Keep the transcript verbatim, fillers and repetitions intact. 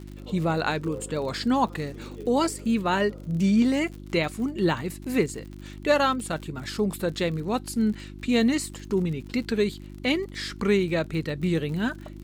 hival ei blots der å snorke, os hival dile derfun live wisse. Deram satima Schungster Jamie Watson, Pianist Dominik Dittrich, en Spreger Peter Bieringer,